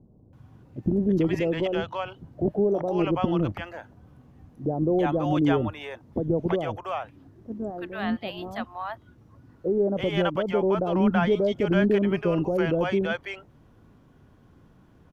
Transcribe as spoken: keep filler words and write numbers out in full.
Timizin da gido gol kuku la ba ngor ka pianga jambe wo jamon yen pajo kudwal kudwal e chamot e na pajo badro da yi jijo da ke min don ko fay ko da ping